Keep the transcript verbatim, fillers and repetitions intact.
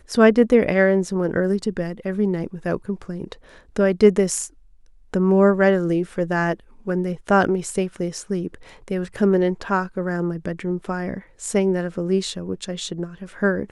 So I did their errands and went early to bed every night without complaint, though I did this the more readily for that, when they thought me safely asleep, they would come in and talk around my bedroom fire, saying that of Alicia which I should not have heard.